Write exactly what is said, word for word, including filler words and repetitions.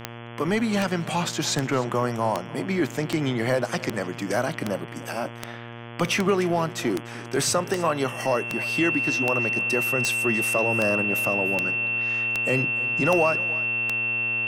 But maybe you have imposter syndrome going on. Maybe you're thinking in your head, I could never do that, I could never be that. But you really want to. There's something on your heart. You're here because you want to make a difference for your fellow man and your fellow woman. And you know what?